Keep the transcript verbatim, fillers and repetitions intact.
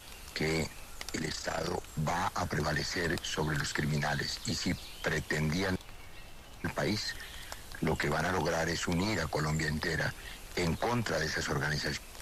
que el Estado va a prevalecer sobre los criminales, y si pretendían el país, lo que van a lograr es unir a Colombia entera en contra de esas organizaciones